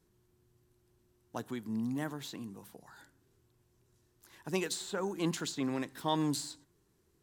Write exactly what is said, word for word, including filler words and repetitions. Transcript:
like we've never seen before. I think it's so interesting when it comes